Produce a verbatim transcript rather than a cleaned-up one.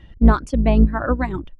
not to bang her around.